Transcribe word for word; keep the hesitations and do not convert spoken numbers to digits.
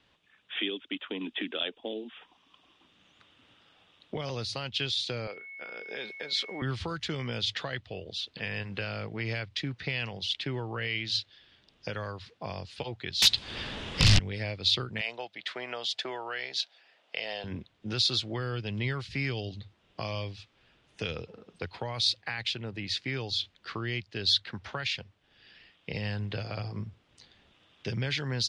fields between the two dipoles? Well, it's not just uh, it's, we refer to them as tripoles, and uh, we have two panels, two arrays that are uh, focused, and we have a certain angle between those two arrays, and this is where the near field of the the cross action of these fields create this compression, and um, the measurements